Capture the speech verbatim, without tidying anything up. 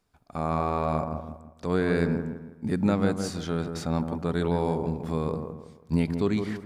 A to je jedna vec, že sa nám podarilo v niektorých